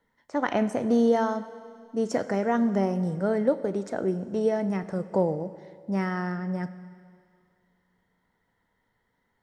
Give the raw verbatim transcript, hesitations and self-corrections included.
Chắc là em sẽ đi ờ, đi chợ Cái Răng về nghỉ ngơi lúc, rồi đi chợ Bình, đi ờ, nhà thờ cổ, nhà nhà